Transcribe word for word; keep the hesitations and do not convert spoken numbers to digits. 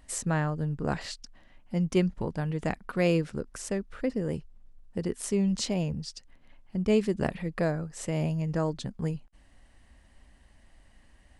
smiled and blushed, and dimpled under that grave look so prettily that it soon changed, and David let her go, saying indulgently,